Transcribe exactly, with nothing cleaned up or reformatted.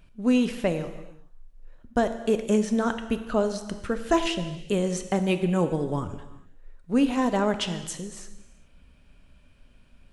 We fail, but it is not because the profession is an ignoble one. We had our chances.